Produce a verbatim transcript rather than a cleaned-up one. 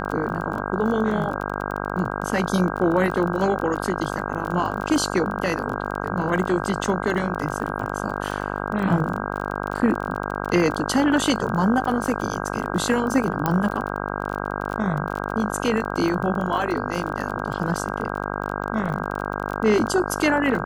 なんか子供も、うん、最近こう割と物心ついてきたから、まあ景色を見たいだろうとかって、まあ割とうち長距離運転するからさ、うん、あのくえっとチャイルドシートを真ん中の席につける、後ろの席の真ん中、うん、につけるっていう方法もあるよねみたいなことを話してて、うん、で一応つけられるの。